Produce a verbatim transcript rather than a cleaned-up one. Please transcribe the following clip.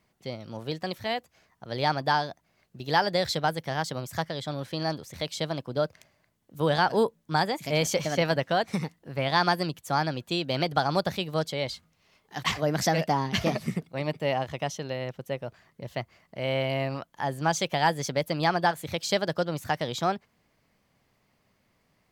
מוביל את הנבחרת, אבל ים הדר, בגלל הדרך שבה זה קרה, שבמשחק הראשון מול פינלנד, הוא שיחק שבע נקודות, והוא הראה, הוא, מה זה? שבע דקות, והראה מה זה מקצוען אמיתי, באמת ברמות הכי גבוהות שיש. רואים עכשיו את ה... כן. רואים את ההרחקה של פוצקו, יפה. אז מה שקרה זה שבעצם ים הדר שיחק שבע דקות במשחק הראשון,